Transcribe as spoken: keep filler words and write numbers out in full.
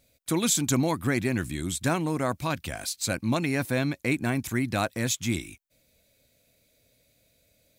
To listen to more great interviews, download our podcasts at money f m eight nine three dot s g.